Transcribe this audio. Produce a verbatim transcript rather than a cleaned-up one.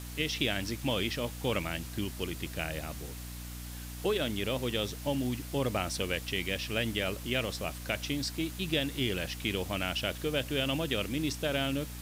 és hiányzik ma is a kormány külpolitikájából. Olyannyira, hogy az amúgy Orbán szövetséges lengyel Jaroszláv Kaczynszki igen éles kirohanását követően a magyar miniszterelnök